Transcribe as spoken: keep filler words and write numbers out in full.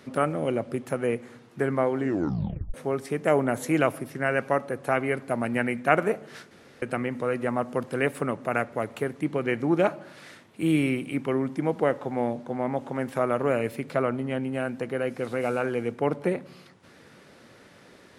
encontrarnos en las pistas de, del Maulí Fútbol siete. Aún así, la oficina de deportes está abierta mañana y tarde. También podéis llamar por teléfono para cualquier tipo de duda. Y, y por último, pues como, como hemos comenzado la rueda, decir que a los niños y niñas de Antequera hay que regalarle deporte.